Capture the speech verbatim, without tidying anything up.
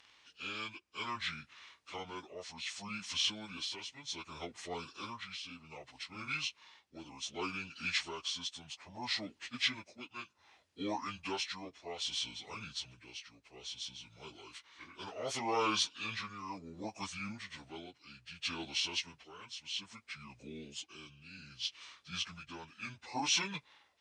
And Energy. ComEd offers free facility assessments that can help find energy-saving opportunities, whether it's lighting, H V A C systems, commercial kitchen equipment, or industrial processes. I need some industrial processes in my life. An authorized engineer will work with you to develop a detailed assessment plan specific to your goals and needs. These can be done in person